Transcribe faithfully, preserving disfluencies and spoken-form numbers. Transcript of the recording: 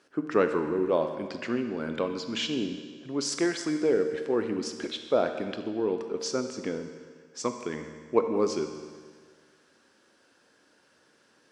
Hoopdriver rode off into dreamland on his machine, and was scarcely there before he was pitched back into the world of sense again. Something, what was it?